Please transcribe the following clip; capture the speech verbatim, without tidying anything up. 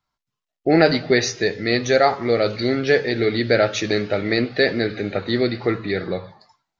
Una di queste, Megera, lo raggiunge e lo libera accidentalmente nel tentativo di colpirlo.